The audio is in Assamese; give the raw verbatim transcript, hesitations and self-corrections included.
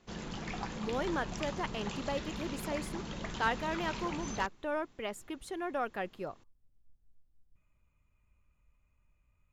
মই মাত্ৰ এটা এণ্টিবায়'টিকহে বিচাৰিছোঁ। তাৰ কাৰণে আকৌ মোক ডাক্তৰৰ প্ৰেছক্ৰিপশ্যনৰ দৰকাৰ কিয়?